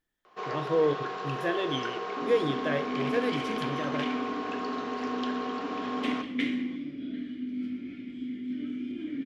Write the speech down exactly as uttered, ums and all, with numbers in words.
然后你在那里愿意待，我在那里经常加班。